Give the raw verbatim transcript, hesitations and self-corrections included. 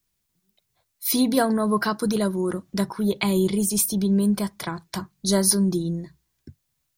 Phoebe ha un nuovo capo di lavoro, da cui è irresistibilmente attratta: Jason Dean.